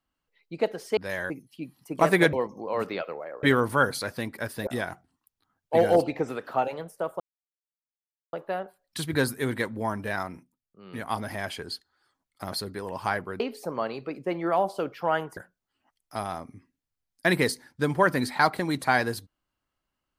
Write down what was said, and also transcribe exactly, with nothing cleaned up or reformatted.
You get the same there. To, to get I think it or, or the other way. Right? Be reversed. I think. I think. Yeah. yeah. Because, oh, oh, because of the cutting and stuff like, like that. Just because it would get worn down, mm. you know, on the hashes, uh, so it'd be a little hybrid. Save some money, but then you're also trying to. Um. Any case, the important thing is how can we tie this